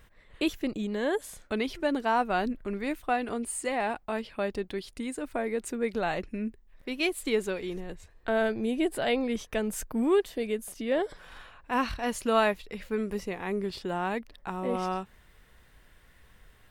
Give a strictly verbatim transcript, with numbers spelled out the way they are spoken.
Ich bin Ines. Und ich bin Ravan und wir freuen uns sehr, euch heute durch diese Folge zu begleiten. Wie geht's dir so, Ines? Äh, mir geht's eigentlich ganz gut. Wie geht's dir? Ach, es läuft. Ich bin ein bisschen angeschlagen, aber... Echt?